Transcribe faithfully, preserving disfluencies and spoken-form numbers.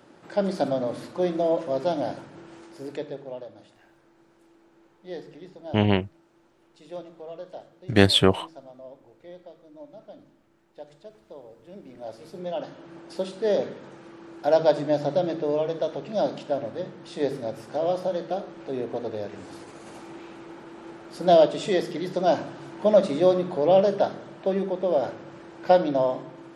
神様の救いの技が続けてこられました。イエス・キリストが地上に来られたという神様のご計画の中に着々と準備が進められ、そしてあらかじめ定めておられた時が来たので主イエスが使わされたということであります。すなわち主イエス・キリストがこの地上に来られたということは、神の